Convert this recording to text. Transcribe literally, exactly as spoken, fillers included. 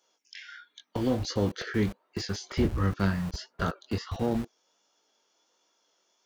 Along Salt Creek is a steep ravine that is home